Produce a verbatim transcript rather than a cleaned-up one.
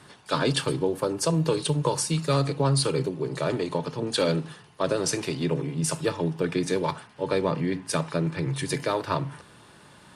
解除部分針對中國施加嘅關稅嚟到緩解美國嘅通脹。拜登嘅星期二六月二十一號對記者話：我計劃與習近平主席交談。